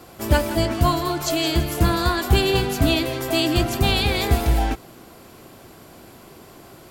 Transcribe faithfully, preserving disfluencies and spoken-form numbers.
Так и хочется петь мне, петь мне.